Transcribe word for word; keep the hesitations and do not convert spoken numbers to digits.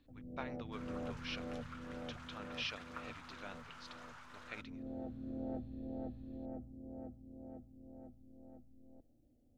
We banged the wood door shut. It took time to shut the heavy divan against it, blockading it.